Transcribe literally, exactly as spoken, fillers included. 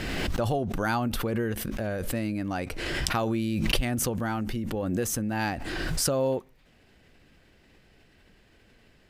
the whole brown Twitter th- uh, thing and like how we cancel brown people and this and that. So